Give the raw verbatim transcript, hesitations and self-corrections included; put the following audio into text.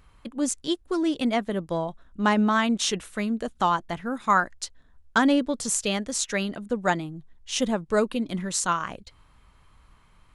It was equally inevitable my mind should frame the thought that her heart, unable to stand the strain of the running, should have broken in her side.